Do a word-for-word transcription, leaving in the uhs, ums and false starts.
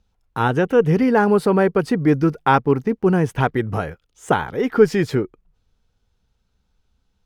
आज त धेरै लामो समयपछि विद्युत आपूर्ति पुनः स्थापित भयो। साह्रै खुसी छु।